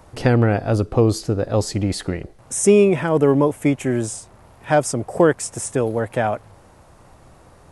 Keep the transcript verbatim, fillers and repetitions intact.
camera as opposed to the L C D screen. Seeing how the remote features have some quirks to still work out,